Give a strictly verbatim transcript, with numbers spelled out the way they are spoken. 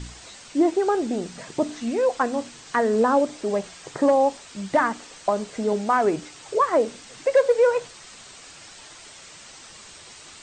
You're a human being, but you are not allowed to explore that until your marriage. Why? Because if you